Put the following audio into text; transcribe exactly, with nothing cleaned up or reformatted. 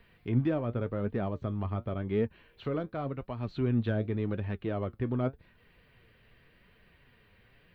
ඉන්දියාව අතර පැවති අවසන් මහා තරගයේ ශ්‍රී ලංකාවට පහසුවෙන් ජය ගැනීමට හැකියාවක් තිබුණත්